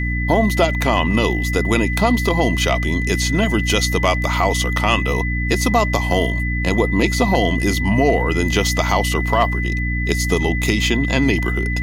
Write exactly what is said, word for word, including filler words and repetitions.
Homes dot com knows that when it comes to home shopping, it's never just about the house or condo. It's about the home. And what makes a home is more than just the house or property. It's the location and neighborhood.